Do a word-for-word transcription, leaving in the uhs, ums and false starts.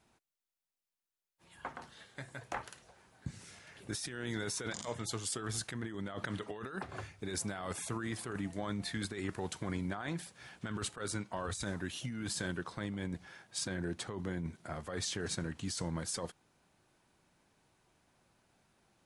This hearing of the Senate Health and Social Services Committee will now come to order. It is now three thirty-one, Tuesday, April twenty-ninth. Members present are Senator Hughes, Senator Clayman, Senator Tobin, uh, Vice Chair Senator Giesel, and myself.